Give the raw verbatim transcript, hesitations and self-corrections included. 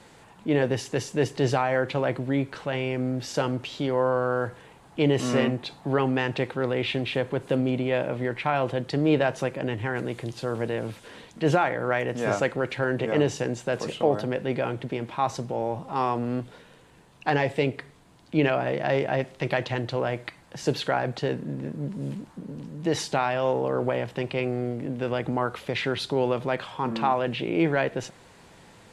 you know, this this this desire to like reclaim some pure, innocent, mm. romantic relationship with the media of your childhood. To me, that's like an inherently conservative desire, right? It's yeah. this like return to yeah, innocence that's sure. ultimately going to be impossible. Um, and I think, you know, I, I, I think I tend to like subscribe to this style or way of thinking, the like Mark Fisher school of like hauntology, mm. right? This